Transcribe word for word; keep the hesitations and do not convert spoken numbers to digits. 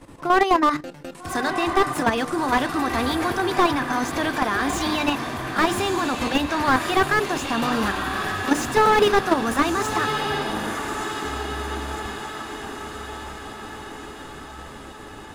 コールやな。そのテンタッツは良くも悪くも他人事みたいな顔しとるから安心やね。敗戦後のコメントもあっけらかんとしたもんや。ご視聴ありがとうございました。